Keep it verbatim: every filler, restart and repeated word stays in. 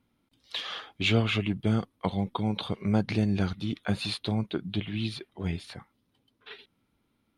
Georges Lubin rencontre Madeleine Lardy, assistante de Louise Weiss.